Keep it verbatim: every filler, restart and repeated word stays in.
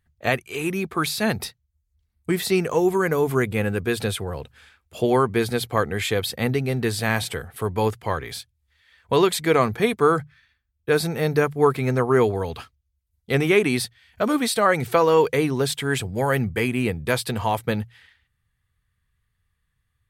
at eighty percent. We've seen over and over again in the business world, poor business partnerships ending in disaster for both parties. What looks good on paper doesn't end up working in the real world. In the eighties, a movie starring fellow A-listers Warren Beatty and Dustin Hoffman